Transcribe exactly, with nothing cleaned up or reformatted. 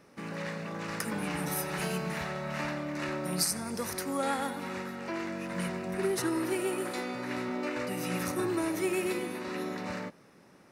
Comme une orpheline dans un dortoir, je n'ai plus envie de vivre ma vie.